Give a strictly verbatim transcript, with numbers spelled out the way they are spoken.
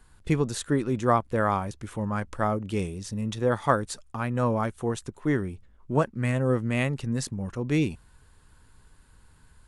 People discreetly drop their eyes before my proud gaze, and into their hearts I know I force the query, what manner of man can this mortal be?